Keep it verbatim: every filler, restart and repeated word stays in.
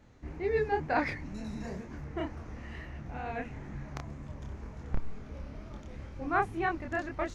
Именно так. У нас Янка даже почти